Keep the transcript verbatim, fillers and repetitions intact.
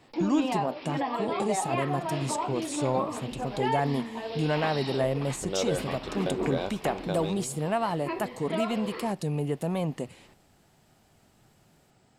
L'ultimo attacco risale al martedì scorso. È stato fatto ai danni di una nave della M S C, è stata appunto colpita da un missile navale, attacco rivendicato immediatamente